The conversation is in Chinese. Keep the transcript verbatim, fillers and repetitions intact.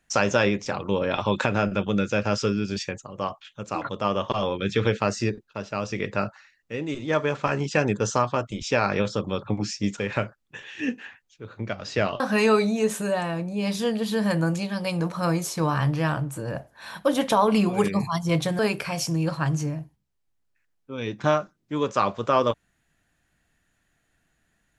塞在一个角落，然后看他能不能在他生日之前找到。他找不到的话，我们就会发信发消息给他，哎，你要不要翻一下你的沙发底下有什么东西？这样就很搞笑。那很有意思哎，你也是，就是很能经常跟你的朋友一起玩这样子。我觉得找礼物这个对，环节真的最开心的一个环节。对，他如果找不到的